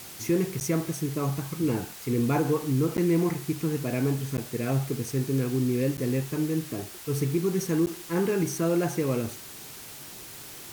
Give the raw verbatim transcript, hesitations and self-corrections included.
que se han presentado esta jornada. Sin embargo, no tenemos registros de parámetros alterados que presenten algún nivel de alerta ambiental. Los equipos de salud han realizado las evaluaciones